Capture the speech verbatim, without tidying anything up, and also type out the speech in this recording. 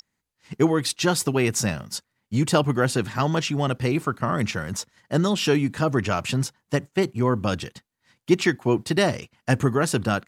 It works just the way it sounds. You tell Progressive how much you want to pay for car insurance, and they'll show you coverage options that fit your budget. Get your quote today at Progressive dot